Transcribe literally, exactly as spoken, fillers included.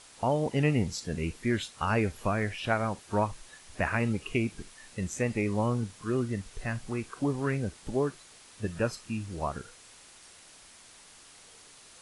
All in an instant a fierce eye of fire shot out from behind the cape and sent a long, brilliant pathway quivering athwart the dusky water.